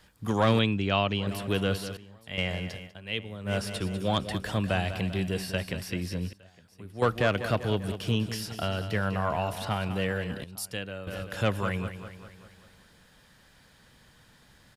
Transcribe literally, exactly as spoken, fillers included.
growing the audience with us and enabling us to want to come back and do this second season. We've worked out a couple of the kinks uh, during our off time there, and instead of covering